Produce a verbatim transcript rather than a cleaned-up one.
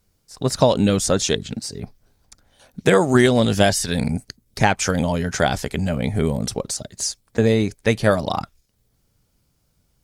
let's call it no such agency. They're real and invested in capturing all your traffic and knowing who owns what sites. They they care a lot.